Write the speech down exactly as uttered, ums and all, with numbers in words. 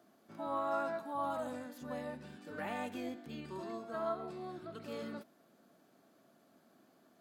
Poor quarters where the ragged people go looking